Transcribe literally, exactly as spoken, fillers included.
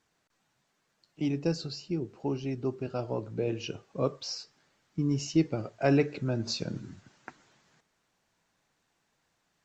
Il est associé au projet d'opéra-rock belge Ops, initié par Alec Mancion.